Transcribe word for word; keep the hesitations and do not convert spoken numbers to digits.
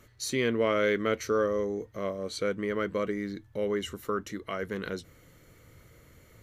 C N Y Metro uh, said, me and my buddies always referred to Ivan as